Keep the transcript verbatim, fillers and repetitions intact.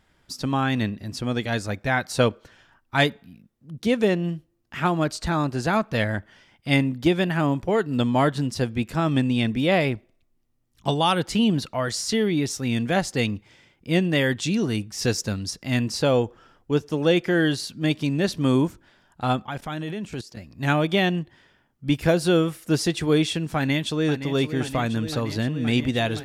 to mind and, and some other guys like that. So I, given how much talent is out there and given how important the margins have become in the N B A, a lot of teams are seriously investing in their G League systems. And so with the Lakers making this move, um, I find it interesting. Now, again, because of the situation financially that the Lakers find themselves in, maybe that is